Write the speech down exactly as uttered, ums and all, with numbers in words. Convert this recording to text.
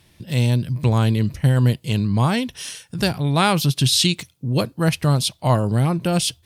and blind impairment in mind that allows us to seek what restaurants are around us